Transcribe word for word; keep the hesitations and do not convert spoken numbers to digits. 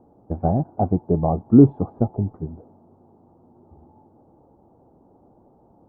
vert avec des bases bleues sur certaines plumes.